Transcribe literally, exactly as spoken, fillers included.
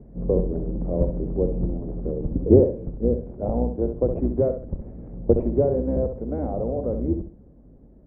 program policy, what you want to say. Yes, yes. I want just what you've got, what you've got in there up to now. I don't want a new